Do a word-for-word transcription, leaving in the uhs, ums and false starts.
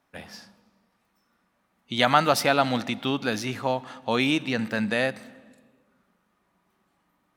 Y llamando hacia la multitud les dijo: oíd y entended.